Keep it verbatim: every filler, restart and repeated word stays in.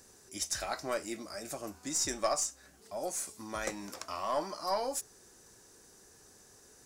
Ich trage mal eben einfach ein bisschen was auf meinen Arm auf.